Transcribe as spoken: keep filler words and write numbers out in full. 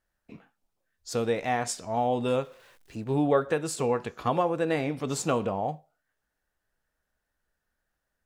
So they asked all the people who worked at the store to come up with a name for the snow doll.